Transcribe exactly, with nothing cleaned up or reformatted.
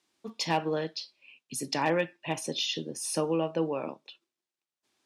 tablet is a direct passage to the soul of the world.